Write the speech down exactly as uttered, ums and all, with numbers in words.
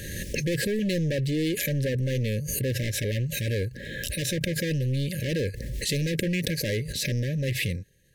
बेखौ नेम बादियै आनजाद नायनो रोखा खालाम आरो आखा-फाखा नङि आरो जेंनाफोरनि थाखाय सानना नायफिन।